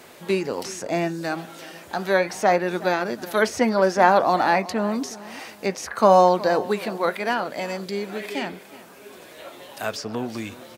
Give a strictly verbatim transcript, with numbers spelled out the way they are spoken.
Beatles, and um, I'm very excited about it. The first single is out on iTunes. It's called uh, We Can Work It Out, and indeed we can. Absolutely.